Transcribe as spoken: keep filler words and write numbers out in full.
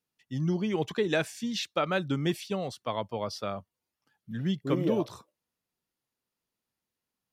il nourrit, en tout cas, il affiche pas mal de méfiance par rapport à ça. Lui comme oui, d'autres.